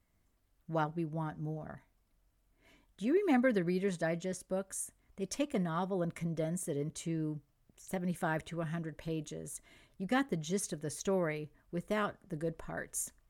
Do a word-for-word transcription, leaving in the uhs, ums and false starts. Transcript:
while we want more. Do you remember the Reader's Digest books? They take a novel and condense it into seventy-five to one hundred pages. You got the gist of the story without the good parts.